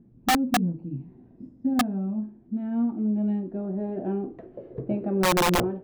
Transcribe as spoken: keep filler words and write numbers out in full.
Okie dokie. So now I'm gonna go ahead. I don't think I'm gonna mod